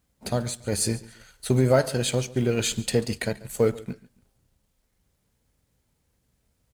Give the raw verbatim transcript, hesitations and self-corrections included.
Tagespresse sowie weitere schauspielerischen Tätigkeiten folgten.